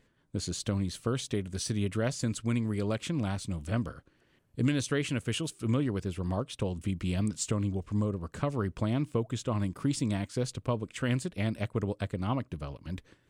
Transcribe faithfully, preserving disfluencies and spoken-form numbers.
This is Stoney's first State of the City address since winning re-election last November. Administration officials familiar with his remarks told V P M that Stoney will promote a recovery plan focused on increasing access to public transit and equitable economic development.